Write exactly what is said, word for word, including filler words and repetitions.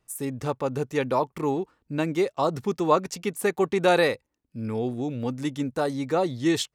ಸಿದ್ಧ ಪದ್ಧತಿಯ ಡಾಕ್ಟ್ರು ನಂಗೆ ಅದ್ಭುತ್ವಾಗ್ ಚಿಕಿತ್ಸೆ ಕೊಟ್ಟಿದಾರೆ. ನೋವು ಮೊದ್ಲಿಗಿಂತ ಈಗ ಎಷ್ಟ್